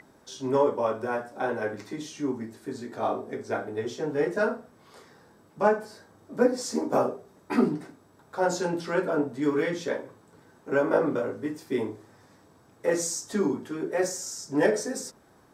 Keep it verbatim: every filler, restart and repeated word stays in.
Know about that, and I will teach you with physical examination later. But very simple. Concentrate on duration. Remember, between S two to S nexus,